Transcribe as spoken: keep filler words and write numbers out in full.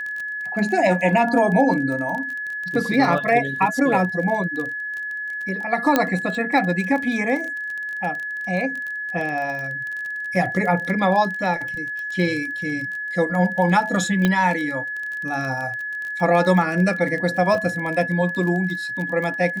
Questo è, è un altro mondo, no? Questo qui apre, apre un altro mondo. E la cosa che sto cercando di capire uh, è, uh, è la pr- prima volta che, che, che, che ho, un, ho un altro seminario, la, farò la domanda, perché questa volta siamo andati molto lunghi, c'è stato un problema tecnico.